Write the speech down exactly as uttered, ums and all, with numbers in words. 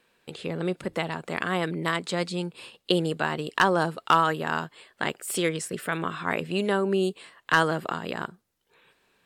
Here, let me put that out there. I am not judging anybody. I love all y'all, like seriously from my heart. If you know me, I love all y'all.